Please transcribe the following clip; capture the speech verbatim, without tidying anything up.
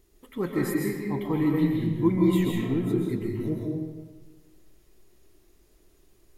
Tout attesté entre les villes de Bogny-sur-Meuse et de Braux.